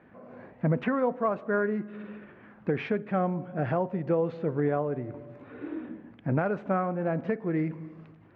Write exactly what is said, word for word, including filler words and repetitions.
And material prosperity, there should come a healthy dose of reality. And that is found in antiquity